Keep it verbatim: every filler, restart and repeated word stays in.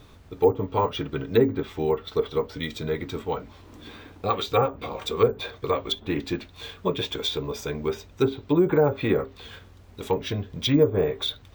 The bottom part should have been at negative four, it's lifted up three to negative one. That was that part of it, but that was dated. We'll just do a similar thing with this blue graph here. The function g of x.